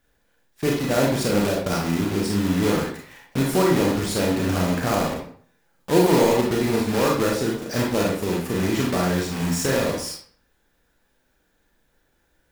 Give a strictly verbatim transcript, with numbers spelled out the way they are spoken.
fifty-nine percent of that value was in New York and forty-one percent in Hong Kong. Overall, the bidding was more aggressive and plentiful for Asian buyers in these sales.